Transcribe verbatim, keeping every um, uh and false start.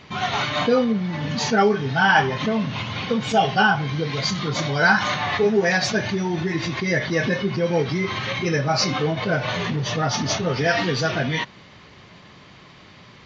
tão extraordinária, tão, tão saudável, digamos assim, para se morar, como esta que eu verifiquei aqui, até pedi ao Valdir que levasse em conta nos próximos projetos exatamente.